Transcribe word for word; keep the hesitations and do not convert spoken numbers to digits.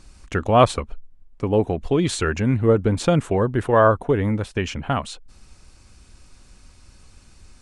Doctor Glossop, the local police surgeon who had been sent for before our quitting the station house.